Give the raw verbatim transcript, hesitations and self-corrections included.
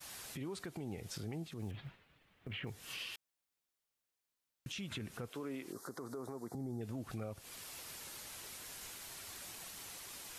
Перевозка отменяется, заменить его нельзя. Почему? Учитель, который, которых должно быть не менее двух на